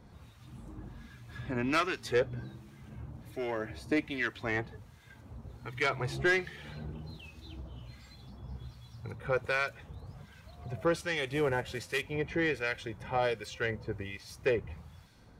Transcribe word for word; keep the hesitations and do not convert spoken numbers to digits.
And another tip for staking your plant, I've got my string. I'm going to cut that. The first thing I do when actually staking a tree is actually tie the string to the stake.